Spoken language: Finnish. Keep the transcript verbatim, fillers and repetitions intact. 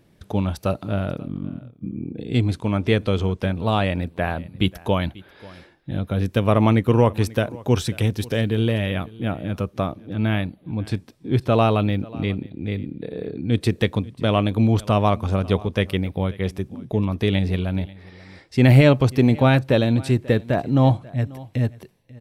kunnasta äh, ihmiskunnan tietoisuuteen laajeni tämä Bitcoin, joka sitten varmaan niin ruokki sitä kurssikehitystä edelleen ja, ja, ja, tota, ja näin. Mutta sitten yhtä lailla niin, niin, niin, nyt sitten kun meillä on niin mustaa valkoisella, että joku teki niin oikeasti kunnon tilin sillä, niin siinä helposti niin ajattelee nyt sitten, että no, että et,